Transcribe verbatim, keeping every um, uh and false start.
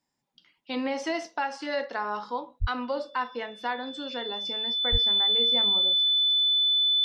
En ese espacio de trabajo, ambos afianzaron sus relaciones personales y amorosas.